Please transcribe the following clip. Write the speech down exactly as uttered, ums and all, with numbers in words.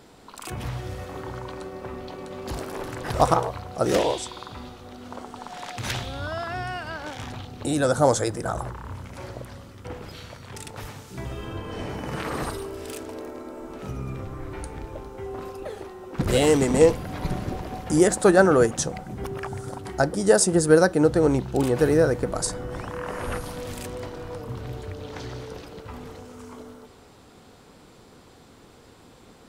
Ajá, adiós. Y lo dejamos ahí tirado. Bien, bien, bien. Y esto ya no lo he hecho. Aquí ya sí que es verdad que no tengo ni puñetera idea de qué pasa.